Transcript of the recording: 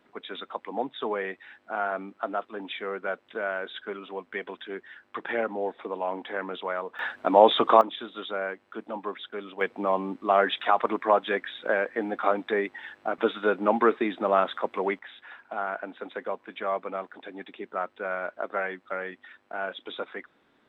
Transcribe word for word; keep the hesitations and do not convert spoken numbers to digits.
which is a couple of months away, um, and that will ensure that uh, schools will be able to prepare more for the long term as well. I'm also conscious there's a good number of schools waiting on large capital projects uh, in the county. I visited a number of these in the last couple of weeks. Uh, and since I got the job, and I'll continue to keep that uh, a very, very uh, specific